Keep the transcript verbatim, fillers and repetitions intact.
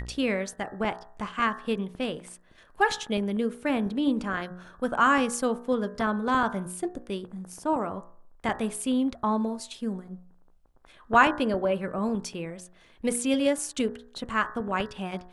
tears that wet the half-hidden face, questioning the new friend meantime, with eyes so full of dumb love and sympathy and sorrow that they seemed almost human. Wiping away her own tears, Miss Celia stooped to pat the white head